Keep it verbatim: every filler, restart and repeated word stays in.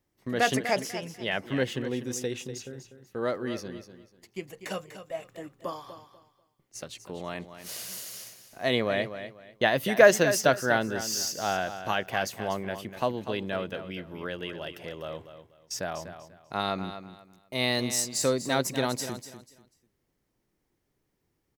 Permission, That's a cutscene. Yeah, permission to leave the station, sir? For what reason? To give the Covenant back their bomb. Such a cool line. Anyway, yeah, if you guys have stuck around this uh, podcast for long enough, you probably know that we really like Halo. So, um, and so now to get on to...